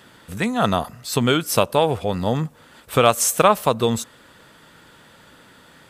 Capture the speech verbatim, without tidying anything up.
Hövdingarna som är utsatta av honom för att straffa dem